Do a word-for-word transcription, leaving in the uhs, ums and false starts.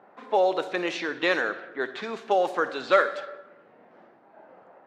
full to finish your dinner. You're too full for dessert.